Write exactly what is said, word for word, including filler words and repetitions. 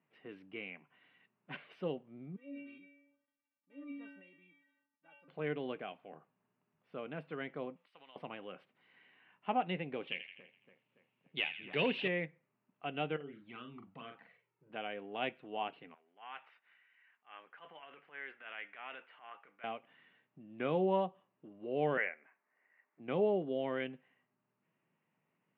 his game. So maybe, maybe just maybe, that's a player to look out for. So Nesterenko, someone else on my list. How about Nathan Gauthier? Yeah, Gauthier, another young buck that I liked watching a lot. Um, a couple other players that I got to talk about. Noah Warren. Noah Warren